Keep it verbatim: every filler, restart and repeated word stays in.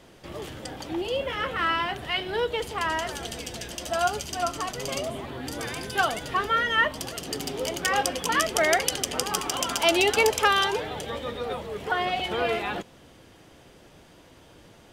Nina has, and Lucas has, those little clapper things. So come on up and grab a clapper, and you can come play with